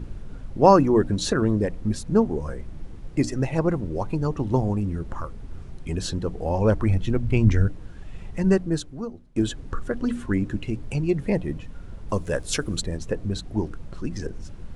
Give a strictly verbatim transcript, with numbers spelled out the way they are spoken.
While you are considering that Miss Milroy is in the habit of walking out alone in your park, innocent of all apprehension of danger, and that Miss Gwilt is perfectly free to take any advantage of that circumstance that Miss Gwilt pleases,